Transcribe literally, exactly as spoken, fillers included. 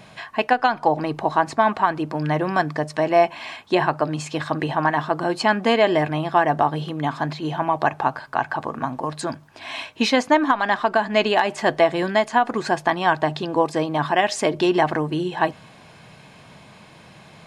Հայկական կողմի փոխանցման հանդիպումներում ընդգծվել է Է Հ Կ Մինսկի խմբի համանախագահության դերը Լեռնային Ղարաբաղի հիմնախնդրի համապարփակ կարգավորման գործում։ Հիշեցնեմ, համանախագահների այցը տեղի ունեցավ Ռուսաստանի արտաքին գործերի նախարար Սերգեյ Լավրովի հայտ